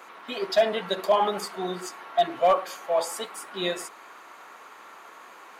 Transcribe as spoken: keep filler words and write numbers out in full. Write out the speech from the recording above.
He attended the common schools and worked for six years.